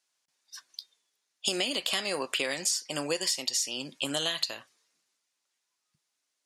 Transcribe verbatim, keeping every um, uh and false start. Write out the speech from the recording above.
He made a cameo appearance in a weather center scene in the latter.